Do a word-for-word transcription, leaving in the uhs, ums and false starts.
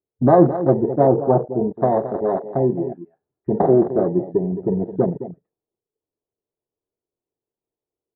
Most of the southwestern part of Arcadia can also be seen from the summit.